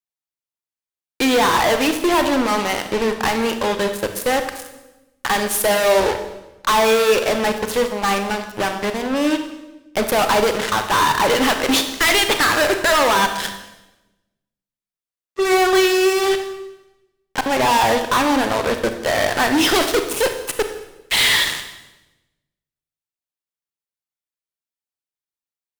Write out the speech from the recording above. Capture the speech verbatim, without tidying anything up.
Yeah, at least you had your moment, because I'm the oldest of six, and so I, and my sister's nine months younger than me, and so I didn't have that. I didn't have any, I didn't have it for a while. Really? Oh my gosh, I want an older sister, and I'm the oldest sister.